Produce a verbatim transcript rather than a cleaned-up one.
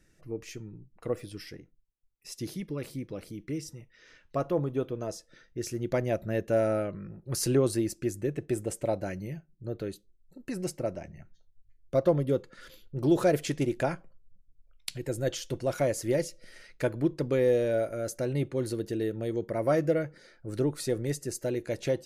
В общем, кровь из ушей. Стихи плохие, плохие песни. Потом идет у нас, если непонятно, это слезы из пизды, это пиздострадание. Ну, то есть, ну, пиздострадание. Потом идет глухарь в четыре ка. Это значит, что плохая связь. Как будто бы остальные пользователи моего провайдера вдруг все вместе стали качать